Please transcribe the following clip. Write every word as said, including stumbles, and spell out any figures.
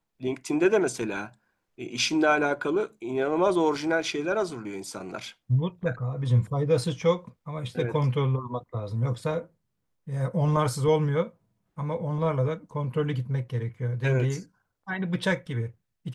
LinkedIn'de de mesela e, işinle alakalı inanılmaz orijinal şeyler hazırlıyor insanlar. Mutlaka abicim, faydası çok ama işte Evet. kontrollü olmak lazım. Yoksa e, onlarsız olmuyor ama onlarla da kontrollü gitmek gerekiyor. Evet. Dengeyi aynı bıçak gibi.